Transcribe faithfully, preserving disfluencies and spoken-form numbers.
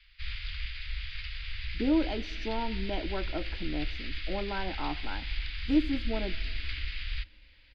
Build a strong network of connections, online and offline. This is one of